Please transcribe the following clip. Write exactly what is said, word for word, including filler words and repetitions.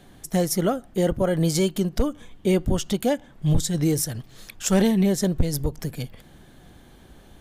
স্থায়ী ছিল, এরপরে নিজেই কিন্তু এই পোস্টটিকে মুছে দিয়েছেন, সরিয়ে নিয়েছেন ফেসবুক থেকে।